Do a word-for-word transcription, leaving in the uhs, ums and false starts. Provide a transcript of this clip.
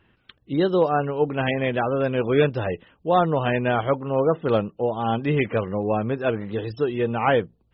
iyadoo aanu ognahay inay dhacdadani qoyan tahay waanu haynaa xog nooga filan oo aan dhihi karno waa mid argagixiso iyo nacayb